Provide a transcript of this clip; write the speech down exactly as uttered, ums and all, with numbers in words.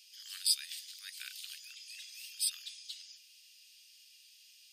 Honestly, I like that. I like that. It's fun.